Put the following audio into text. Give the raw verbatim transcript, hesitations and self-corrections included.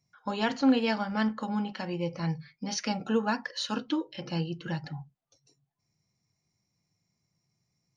Oihartzun gehiago eman komunikabideetan, nesken klubak sortu eta egituratu.